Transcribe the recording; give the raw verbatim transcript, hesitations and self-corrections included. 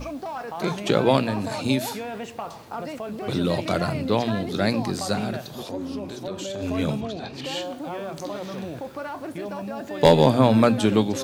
یک جوان نحیف به لاغر اندام و رنگ زرد خوانده داشتن می آوردنش. بابا هم آمد جلو گفت